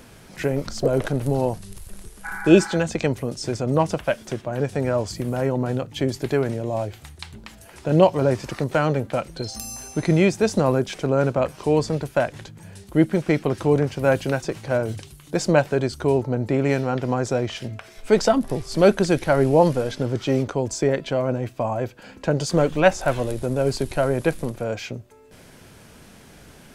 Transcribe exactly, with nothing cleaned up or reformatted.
drink, smoke and more. These genetic influences are not affected by anything else you may or may not choose to do in your life. They're not related to confounding factors. We can use this knowledge to learn about cause and effect, grouping people according to their genetic code. This method is called Mendelian randomization. For example, smokers who carry one version of a gene called C H R N A five tend to smoke less heavily than those who carry a different version.